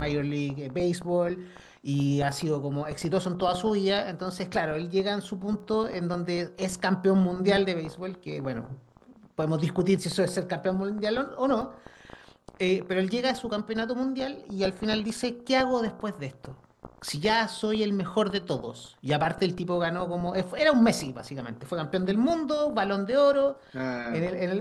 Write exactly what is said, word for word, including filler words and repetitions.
Major League Baseball y ha sido como exitoso en toda su vida. Entonces, claro, él llega en su punto en donde es campeón mundial de béisbol, que bueno, podemos discutir si eso es ser campeón mundial o no, eh, pero él llega a su campeonato mundial y al final dice, ¿qué hago después de esto? Si ya soy el mejor de todos. Y aparte el tipo ganó como... Era un Messi, básicamente. Fue campeón del mundo, Balón de Oro, ah. en el, en el